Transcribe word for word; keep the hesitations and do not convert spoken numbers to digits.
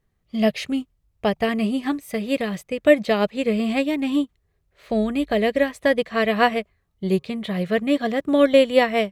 लक्ष्मी, पता नहीं हम सही रास्ते पर जा भी रहे हैं या नहीं। फोन एक अलग रास्ता दिखा रहा है, लेकिन ड्राइवर ने गलत मोड़ ले लिया है।